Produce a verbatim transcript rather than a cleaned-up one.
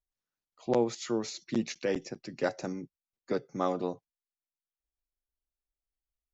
Close through speech data to get a good model.